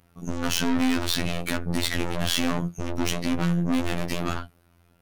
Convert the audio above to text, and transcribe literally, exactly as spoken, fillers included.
No s'hauria de seguir cap discriminació, ni positiva ni negativa.